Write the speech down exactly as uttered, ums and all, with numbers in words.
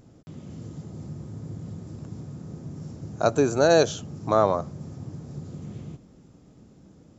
а ты знаешь мама